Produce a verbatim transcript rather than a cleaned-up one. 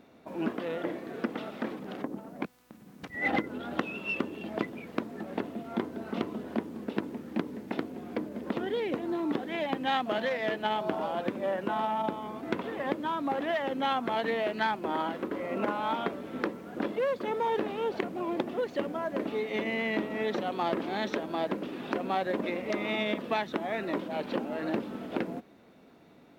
Marina, Marina, Marina, Marina, Marina. Shamar, Shamar, Shamar, Shamar, Shamar, Shamar, Pasha, Pasha.